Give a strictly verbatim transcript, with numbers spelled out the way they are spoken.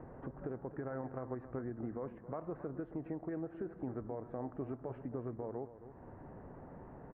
które popierają Prawo i Sprawiedliwość. Bardzo serdecznie dziękujemy wszystkim wyborcom, którzy poszli do wyborów.